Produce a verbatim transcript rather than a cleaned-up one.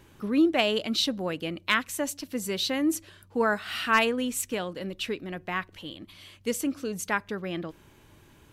Green Bay and Sheboygan access to physicians who are highly skilled in the treatment of back pain. This includes Doctor Randall